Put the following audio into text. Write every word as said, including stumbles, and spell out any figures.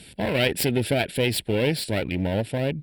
Alright, so the fat-faced boy, slightly mollified.